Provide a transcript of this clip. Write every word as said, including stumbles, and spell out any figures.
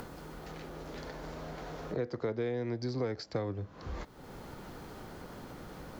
Это когда я на дизлайк ставлю.